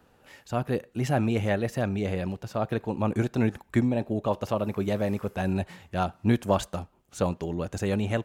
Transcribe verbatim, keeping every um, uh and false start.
saakeli lisää miehiä ja lisää miehiä, mutta saakeli, kun mä oon yrittänyt nyt kymmenen kuukautta saada niin jäveä niin tänne, ja nyt vasta se on tullut, että se ei ole niin